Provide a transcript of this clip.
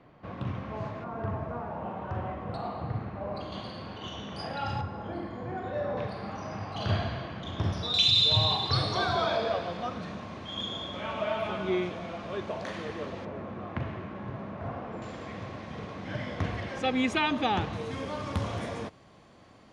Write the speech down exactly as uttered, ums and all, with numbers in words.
十二三分。